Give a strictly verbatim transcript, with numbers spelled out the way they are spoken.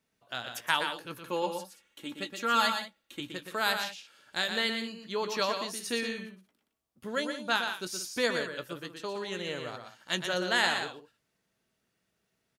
uh, talc, of course. Keep it dry, keep it fresh, and then your job is to bring back the spirit of the Victorian era and allow